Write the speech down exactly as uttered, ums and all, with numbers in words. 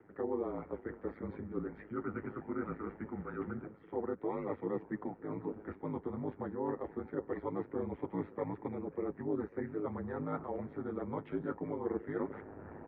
Acabo la afectación sin violencia. Yo pensé que eso ocurre en las horas pico mayormente. Sobre todo en las horas pico, que es cuando tenemos mayor afluencia de personas, pero nosotros estamos con el operativo de seis de la mañana a once de la noche, ya como lo refiero.